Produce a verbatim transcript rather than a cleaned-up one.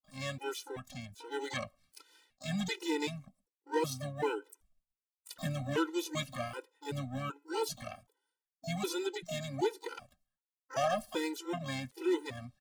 and verse fourteen. So here we go. In the beginning was the Word, and the Word was with God, and the Word was God. He was in the beginning with God. All things were made through him,